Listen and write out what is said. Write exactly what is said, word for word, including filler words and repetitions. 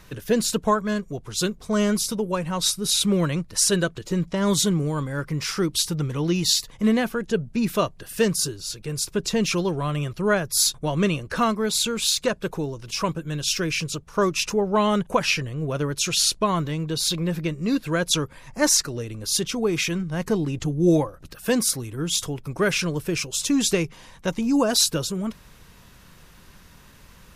The Defense Department will present plans to the White House this morning to send up to ten thousand more American troops to the Middle East in an effort to beef up defenses against potential Iranian threats, while many in Congress are skeptical of the Trump administration's approach to Iran, questioning whether it's responding to significant new threats or escalating a situation that could lead to war. But defense leaders told congressional officials Tuesday that the U S doesn't want